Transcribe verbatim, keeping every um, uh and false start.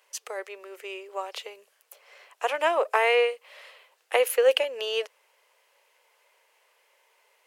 this Barbie movie watching. I don't know, I I feel like I need